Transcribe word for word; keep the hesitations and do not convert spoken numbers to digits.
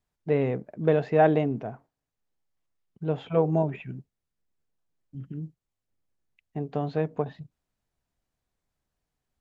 de velocidad lenta, los slow motion. Ujú. Entonces, pues sí.